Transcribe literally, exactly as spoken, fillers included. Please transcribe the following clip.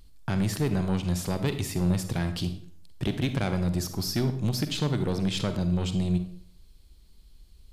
A myslieť na možné slabé i silné stránky. Pri príprave na diskusiu musí človek rozmýšľať nad možnými